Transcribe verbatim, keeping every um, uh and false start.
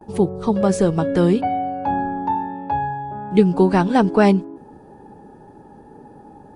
phục không bao giờ mặc tới. Đừng cố gắng làm quen.